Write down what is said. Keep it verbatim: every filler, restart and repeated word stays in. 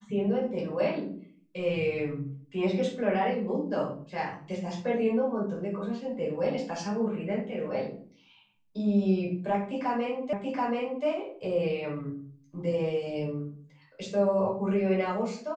Siendo en Teruel, eh, tienes que explorar el mundo. O sea, te estás perdiendo un montón de cosas en Teruel, estás aburrida en Teruel. Y prácticamente, prácticamente eh, de, esto ocurrió en agosto.